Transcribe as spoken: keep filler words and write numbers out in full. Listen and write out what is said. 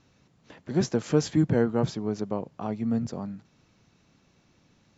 because the first few paragraphs it was about arguments on